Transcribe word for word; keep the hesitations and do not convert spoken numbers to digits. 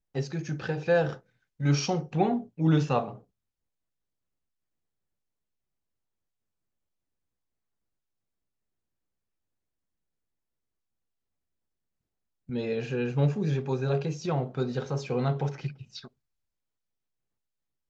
Est-ce que tu préfères le shampoing ou le savon? Mais je, je m'en fous, j'ai posé la question. On peut dire ça sur n'importe quelle question.